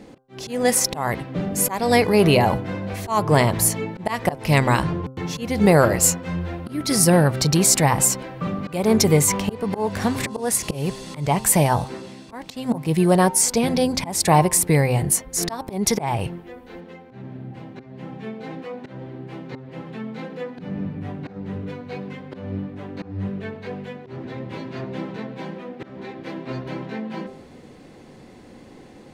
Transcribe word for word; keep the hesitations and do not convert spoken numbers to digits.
keyless start, satellite radio, fog lamps, backup camera, heated mirrors. You deserve to de-stress. Get into this capable, comfortable Escape and exhale. Our team will give you an outstanding test drive experience. Stop in today.